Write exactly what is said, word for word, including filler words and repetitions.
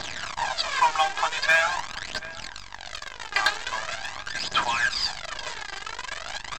Also from long ponytail. Twice.